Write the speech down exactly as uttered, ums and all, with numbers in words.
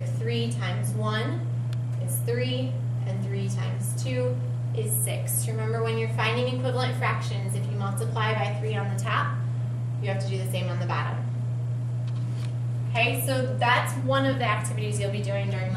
Three times one is three, and three times two is six. Remember, when you're finding equivalent fractions, if you multiply by three on the top, you have to do the same on the bottom. Okay, so that's one of the activities you'll be doing during